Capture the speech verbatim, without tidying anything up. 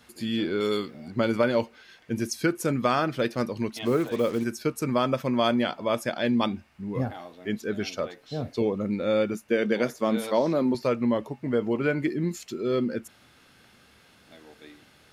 die, äh, ich meine, es waren ja auch, wenn es jetzt vierzehn waren, vielleicht waren es auch nur zwölf, ja, oder wenn es jetzt vierzehn waren, davon waren ja, war es ja ein Mann nur, ja. den es erwischt hat. Ja. So, und dann, äh, das, der, der Rest waren Frauen, dann musst du halt nur mal gucken, wer wurde denn geimpft, ähm,